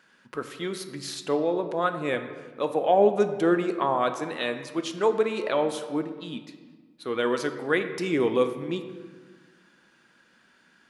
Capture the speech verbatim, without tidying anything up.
profuse bestowal upon him of all the dirty odds and ends which nobody else would eat. So there was a great deal of meat